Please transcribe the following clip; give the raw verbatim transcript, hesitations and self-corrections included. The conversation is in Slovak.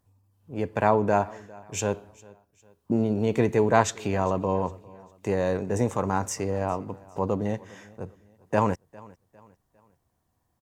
Je pravda, že niekedy tie urážky alebo tie dezinformácie alebo podobne,